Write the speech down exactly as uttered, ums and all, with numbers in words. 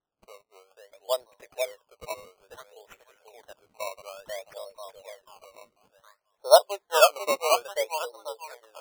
One particular so that was